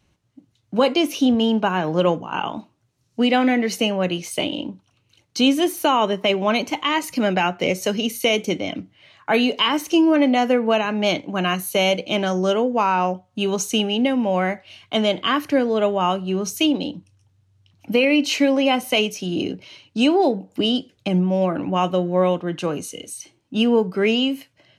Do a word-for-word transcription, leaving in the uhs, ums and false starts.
What does he mean by a little while? We don't understand what he's saying. Jesus saw that they wanted to ask him about this, so he said to them, "Are you asking one another what I meant when I said, 'In a little while you will see me no more, and then after a little while you will see me'? Very truly I say to you, you will weep and mourn while the world rejoices. You will grieve,